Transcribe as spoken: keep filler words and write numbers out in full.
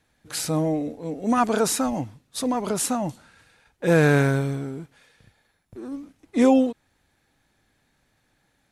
que são uma aberração. São uma aberração. Uh, eu...